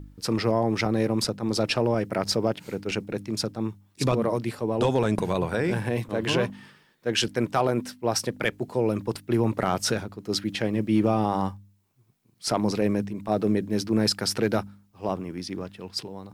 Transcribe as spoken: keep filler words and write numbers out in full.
Som Joaom Janeirom sa tam začalo aj pracovať, pretože predtým sa tam iba skôr oddychovalo. Dovolenkovalo, hej? hej uh-huh. takže, takže ten talent vlastne prepukol len pod vplyvom práce, ako to zvyčajne býva a samozrejme tým pádom je dnes Dunajská Streda hlavný vyzývateľ Slovana.